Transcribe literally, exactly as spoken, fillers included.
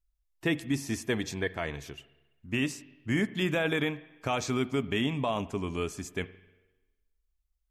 tek bir sistem içinde kaynaşır. Biz, büyük liderlerin karşılıklı beyin bağıntılılığı sistemi